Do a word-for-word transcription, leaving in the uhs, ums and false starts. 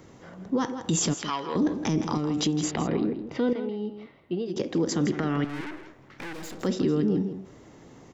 What is your power and origin story? So let me, you need to get two words from people around you. And your superhero name.